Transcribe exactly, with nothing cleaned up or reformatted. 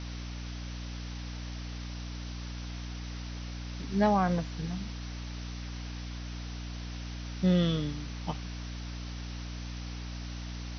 Ne var mesela? Hımm.